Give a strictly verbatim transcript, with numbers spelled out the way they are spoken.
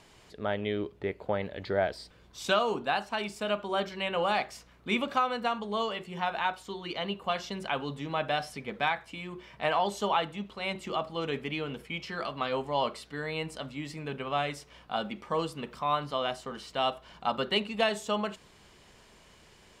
my new Bitcoin address. So that's how you set up a Ledger Nano X. Leave a comment down below if you have absolutely any questions. I will do my best to get back to you. And also, I do plan to upload a video in the future of my overall experience of using the device, uh, the pros and the cons, all that sort of stuff. Uh, but thank you guys so much.